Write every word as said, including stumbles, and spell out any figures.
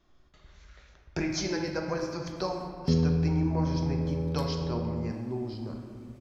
Причина недовольства в том, что ты не можешь найти то, что мне нужно.